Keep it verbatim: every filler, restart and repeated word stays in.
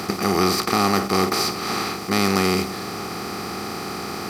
It was comic books, mainly